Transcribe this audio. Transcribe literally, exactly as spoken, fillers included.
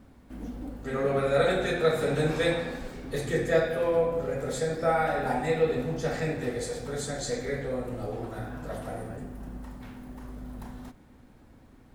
Pero lo verdaderamente trascendente es que este acto representa el anhelo de mucha gente que se expresa en secreto en una urna transparente.